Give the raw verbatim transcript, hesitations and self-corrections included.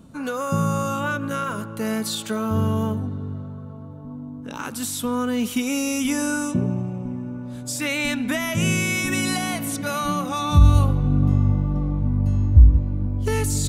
No, I'm not that strong. I just wanna hear you saying, baby, let's go home. Let's